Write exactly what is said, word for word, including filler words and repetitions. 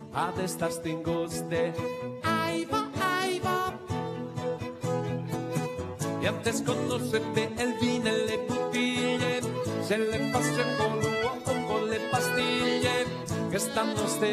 Adestazten gozte, aiba, aiba. Y antes conocerte el vine le bottiglie, se le pase con l'uovo con le pastiglie, che stanno ste